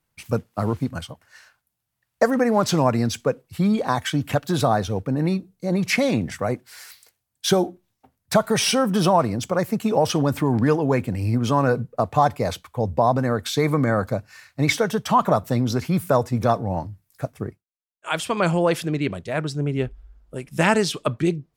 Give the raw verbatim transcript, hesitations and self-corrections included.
but I repeat myself. Everybody wants an audience, but he actually kept his eyes open and he and he changed, right? So Tucker served his audience, but I think he also went through a real awakening. He was on a, a podcast called Bob and Eric Save America, and he started to talk about things that he felt he got wrong. Cut three. I've spent my whole life in the media. My dad was in the media. Like, that is a big